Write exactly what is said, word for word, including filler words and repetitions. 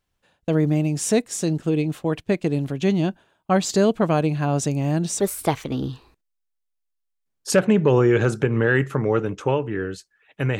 The remaining six, including Fort Pickett in Virginia, are still providing housing and... With Stephanie. Stephanie Beaulieu has been married for more than twelve years, and they